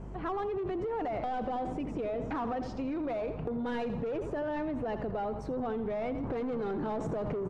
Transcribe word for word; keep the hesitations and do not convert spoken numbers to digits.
How long have you been doing it? Uh, about six years. How much do you make? My base salary is like about two hundred, depending on how stock is